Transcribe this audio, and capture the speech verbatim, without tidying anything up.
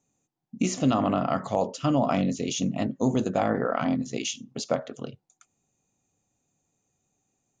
These phenomena are called tunnel ionization and over-the-barrier ionization, respectively.